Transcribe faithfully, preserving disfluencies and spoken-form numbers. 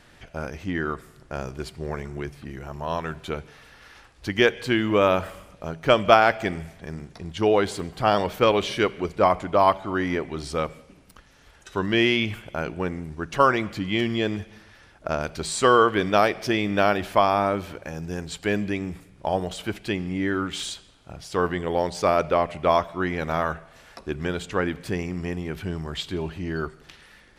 uh, here uh, this morning with you. I'm honored to to get to uh, uh, come back and, and enjoy some time of fellowship with Doctor Dockery. It was, uh, for me, uh, when returning to Union uh, to serve in nineteen ninety-five and then spending almost fifteen years uh, serving alongside Doctor Dockery and our administrative team, many of whom are still here.